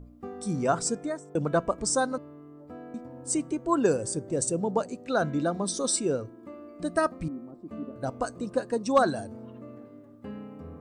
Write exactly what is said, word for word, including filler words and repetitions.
Kia sentiasa mendapat pesanan. Siti pula sentiasa membuat iklan di laman sosial, tetapi masih tidak dapat tingkatkan jualan.